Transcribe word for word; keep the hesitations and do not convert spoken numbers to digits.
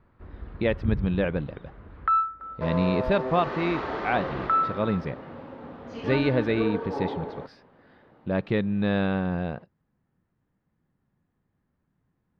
يعتمد من لعبة لعبة. يعني ثيرد بارتي عادي شغالين زين زيها زي بلاي ستيشن واكس بوكس، لكن